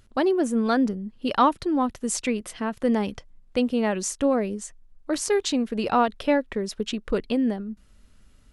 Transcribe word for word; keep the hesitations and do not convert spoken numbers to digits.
When he was in London, he often walked the streets half the night, thinking out his stories, or searching for the odd characters which he put in them.